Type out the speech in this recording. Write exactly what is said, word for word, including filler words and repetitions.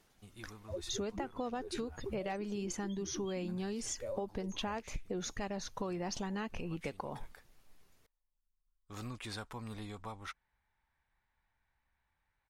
Zuetako batzuk erabili izan duzue inoiz OpenTrad euskarazko idazlanak egiteko. Внуки запомнили ее бабушку.